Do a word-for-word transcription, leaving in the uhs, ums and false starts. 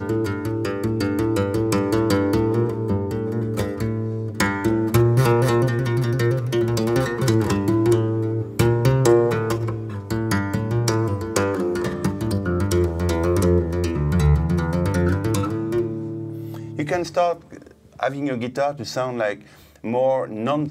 You can start having your guitar to sound like more non